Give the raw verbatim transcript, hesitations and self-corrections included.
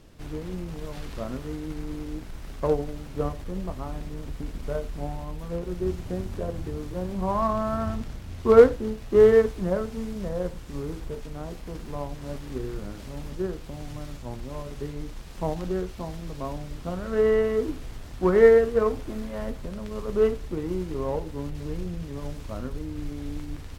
với ông cả đi âu giọt đến behind you keep back warm a little bit things gotta do any harm work is dead and everything never works but the night is long every year and home a dear home and home your day home a dear home the bone country where the oak and the ash and the willow big tree you're all going to lean your own country